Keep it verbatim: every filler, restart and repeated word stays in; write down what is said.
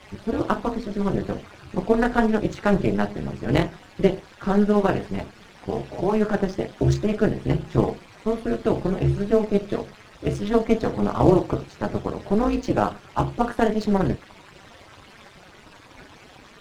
それを圧迫してしまうんですよ。まあ、こんな感じの位置関係になってますよね。で、肝臓がですね、こう、こういう形で押していくんですね、腸を。そうすると、この S 状結腸、S 状結腸、この青くしたところ、この位置が圧迫されてしまうんです。